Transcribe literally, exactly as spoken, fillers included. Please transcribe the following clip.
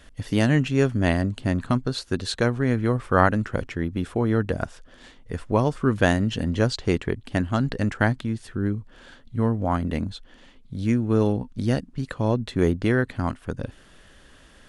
If the energy of man can compass the discovery of your fraud and treachery before your death, if wealth, revenge, and just hatred can hunt and track you through your windings, you will yet be called to a dear account for this.